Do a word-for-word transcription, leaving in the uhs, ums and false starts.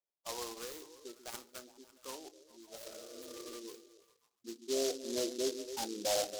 our way to San Francisco. We were going to visit music and uh,